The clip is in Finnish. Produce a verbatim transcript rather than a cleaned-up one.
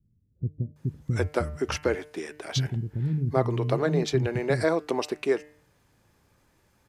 että yksi perhe tietää sen. Mä kun tuota menin sinne, niin ne ehdottomasti